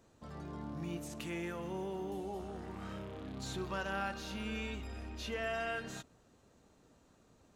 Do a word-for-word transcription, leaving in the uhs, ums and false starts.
見つけよう素晴らしいチャンス